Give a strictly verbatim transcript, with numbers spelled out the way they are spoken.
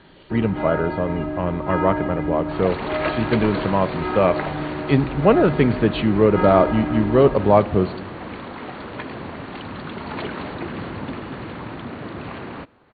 freedom fighters on, on our Rocket Miner blog. So she's been doing some awesome stuff. In one of the things that you wrote about, you, you wrote a blog post